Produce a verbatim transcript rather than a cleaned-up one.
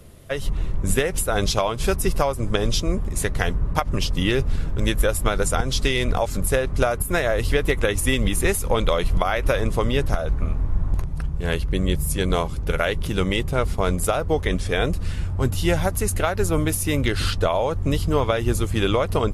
Selbst anschauen, vierzigtausend Menschen, ist ja kein Pappenstiel, und jetzt erstmal das Anstehen auf dem Zeltplatz. Naja, ich werde ja gleich sehen, wie es ist und euch weiter informiert halten. Ja, ich bin jetzt hier noch drei Kilometer von Saalburg entfernt und hier hat sich's gerade so ein bisschen gestaut, nicht nur, weil hier so viele Leute